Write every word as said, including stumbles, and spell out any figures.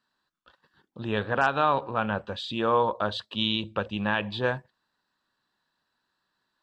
Li agrada la natació, esquí, patinatge.